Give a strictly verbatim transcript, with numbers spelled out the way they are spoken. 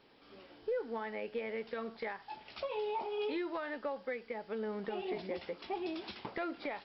You want to get it, don't ya? You want to go break that balloon, don't you, Sissy? Don't ya?